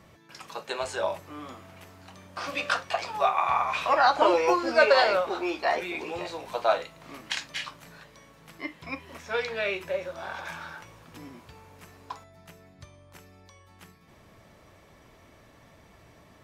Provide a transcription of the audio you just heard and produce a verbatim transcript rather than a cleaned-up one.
買ってますよ。うん。首硬いわ。ほら、この首硬いよ。首痛い。首ものすごく硬い。それが痛いわ。